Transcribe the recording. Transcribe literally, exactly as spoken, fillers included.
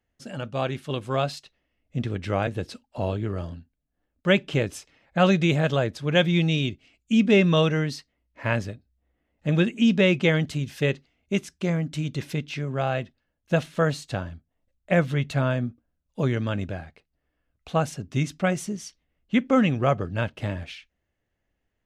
and a body full of rust into a drive that's all your own. Brake kits, L E D headlights, whatever you need, eBay Motors has it. And with eBay Guaranteed Fit, it's guaranteed to fit your ride the first time, every time, or your money back. Plus, at these prices, you're burning rubber, not cash.